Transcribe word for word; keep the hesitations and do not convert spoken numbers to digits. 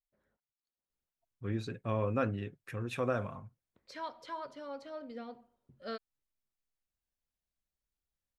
我意思哦，那你平时敲代码？敲敲敲敲的比较